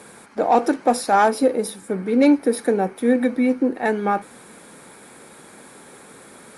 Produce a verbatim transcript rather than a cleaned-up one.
De Otterpassaazje is in ferbining tusken natuergebieten en Marsum.